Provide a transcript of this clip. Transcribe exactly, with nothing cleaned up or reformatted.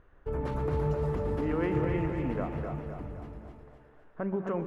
비오에이 뉴스입니다. 한국 정부